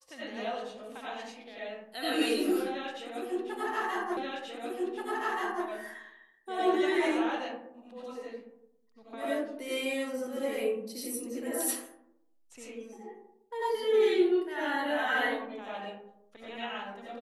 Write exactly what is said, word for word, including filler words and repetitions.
Dela, tipo, faz o que quer. É mesmo? Meu Deus, adorei. Muitíssimo engraçado. Sim. Tadinho, caralho.